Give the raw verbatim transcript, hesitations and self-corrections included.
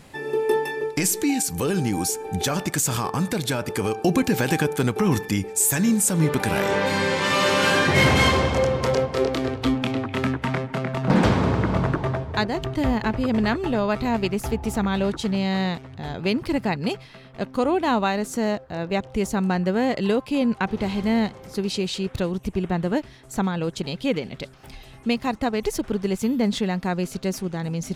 S B S World News ජාතික සහ අන්තර්ජාතිකව ඔබට වැදගත් වන ප්‍රවෘත්ති සැනින් සමීප කරයි. අදත් අපි එමනම් ලෝවට විදෙස් විත්ති සමාලෝචනය වෙන් කරගන්නේ කොරෝනා වෛරස ව්‍යාප්තිය සම්බන්ධව ලෝකයෙන් අපිට ඇහෙන සුවිශේෂී ප්‍රවෘත්ති පිළිබඳව සමාලෝචනය කිය දෙන්නට. මේ කර්තව්‍යයට සුපුරුදු ලෙසින් දැන් ශ්‍රී ලංකාවේ සිට සූදානමින්